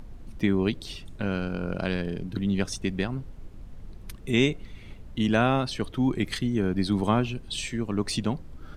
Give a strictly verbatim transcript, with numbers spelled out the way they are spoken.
théorique euh, à la, de l'université de Berne. Et il a surtout écrit euh, des ouvrages sur l'Occident,